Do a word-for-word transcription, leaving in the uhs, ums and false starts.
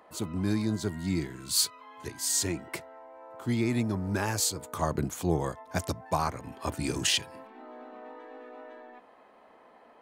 of millions of years, they sink, creating a massive carbon floor at the bottom of the ocean.